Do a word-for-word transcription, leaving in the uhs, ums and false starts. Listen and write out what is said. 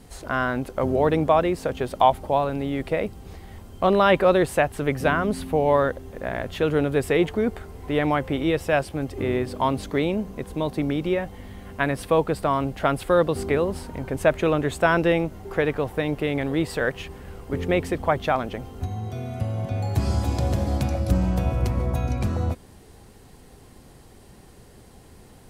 and awarding bodies such as Ofqual in the U K. Unlike other sets of exams for uh, children of this age group, the M Y P E assessment is on screen, it's multimedia, and it's focused on transferable skills in conceptual understanding, critical thinking and research, which makes it quite challenging.